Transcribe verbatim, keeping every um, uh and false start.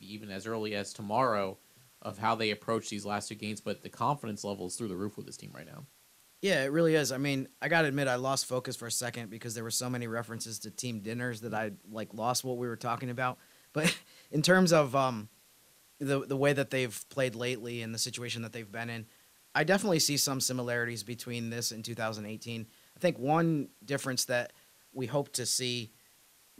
even as early as tomorrow, of how they approach these last two games. But the confidence level is through the roof with this team right now. Yeah, it really is. I mean, I got to admit, I lost focus for a second because there were so many references to team dinners that I like lost what we were talking about. But in terms of um, the the way that they've played lately and the situation that they've been in, I definitely see some similarities between this and two thousand eighteen. I think one difference that we hope to see